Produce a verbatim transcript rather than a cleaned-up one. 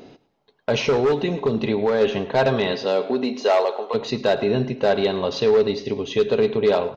Això últim contribueix encara més a aguditzar la complexitat identitària en la seua distribució territorial.